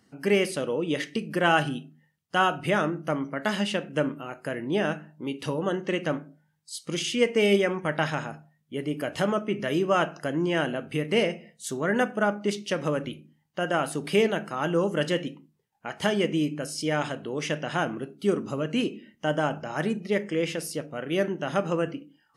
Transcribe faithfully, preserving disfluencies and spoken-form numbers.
अग्रेसरो यष्टिग्राही ताभ्यां तं पटः शब्दम् आकर्ण्य मिथो मन्त्रितं स्पृश्यतेयं पटः यदि कथमपि दैवात् कन्या लभ्यते सुवर्णप्राप्तिश्च भवति तदा सुखेन कालो व्रजति अथ यदि तस्याः दोषतः मृत्युर्भवति तदा दारिद्र्यक्लेशस्य पर्यन्तः भवति